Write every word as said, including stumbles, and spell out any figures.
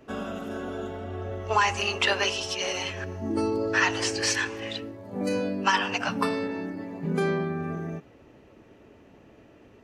اومدی اینجا بگی که هنوز دوستم داری. منو نگاه کن.